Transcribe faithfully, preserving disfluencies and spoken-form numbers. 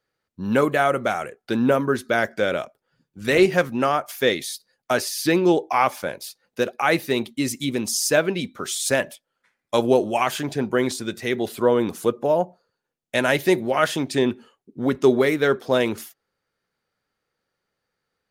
No doubt about it. The numbers back that up. They have not faced a single offense that I think is even seventy percent of what Washington brings to the table throwing the football. And I think Washington, with the way they're playing